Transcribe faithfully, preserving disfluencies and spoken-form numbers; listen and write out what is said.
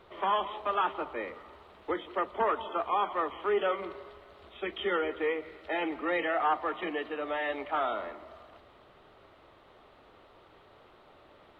false philosophy which purports to offer freedom, security, and greater opportunity to mankind.